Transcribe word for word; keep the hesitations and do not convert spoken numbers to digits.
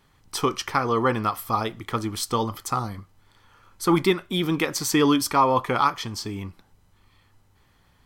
touch Kylo Ren in that fight because he was stalling for time. So we didn't even get to see a Luke Skywalker action scene.